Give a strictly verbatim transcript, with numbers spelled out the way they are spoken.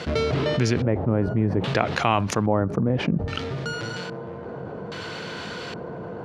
Visit make noise music dot com for more information.